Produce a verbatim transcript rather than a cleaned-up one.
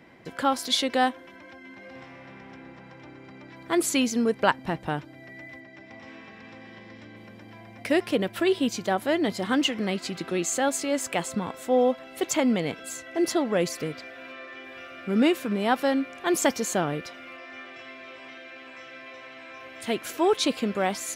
of caster sugar and season with black pepper. Cook in a preheated oven at one hundred eighty degrees Celsius, gas mark four, for ten minutes until roasted. Remove from the oven and set aside. Take four chicken breasts